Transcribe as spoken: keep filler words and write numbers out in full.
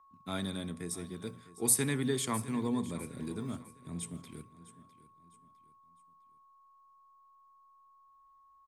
Aynen aynen P S G'de. O sene bile şampiyon olamadılar herhalde değil mi? Yanlış mı hatırlıyorum?